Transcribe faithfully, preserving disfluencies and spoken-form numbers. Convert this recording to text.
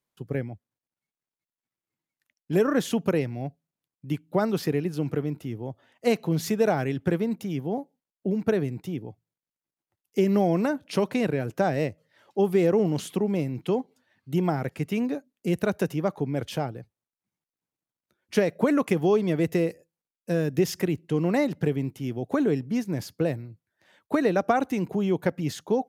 supremo. L'errore supremo di quando si realizza un preventivo è considerare il preventivo un preventivo e non ciò che in realtà è, ovvero uno strumento di marketing e trattativa commerciale. Cioè, quello che voi mi avete eh, descritto non è il preventivo, quello è il business plan. Quella è la parte in cui io capisco